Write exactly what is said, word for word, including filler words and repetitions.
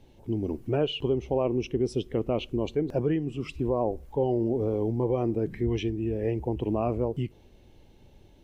número um. Mas podemos falar nos cabeças de cartaz que nós temos. Abrimos o festival com uh, uma banda que hoje em dia é incontornável e